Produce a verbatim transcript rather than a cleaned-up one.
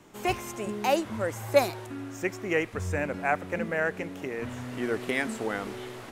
sixty-eight percent. sixty-eight percent of African American kids either can't swim